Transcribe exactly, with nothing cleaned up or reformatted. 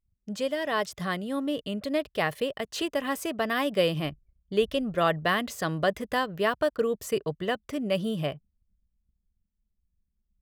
जिला राजधानियों में इंटरनेट कैफ़े अच्छी तरह से बनाए गए हैं, लेकिन ब्रॉडबैंड संबद्धता व्यापक रूप से उपलब्ध नहीं है।